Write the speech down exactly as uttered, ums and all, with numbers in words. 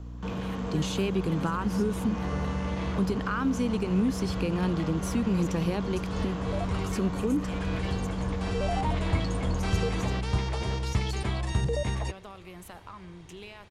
den schäbigen Bahnhöfen und den armseligen Müßiggängern, die den Zügen hinterherblickten, zum Grund.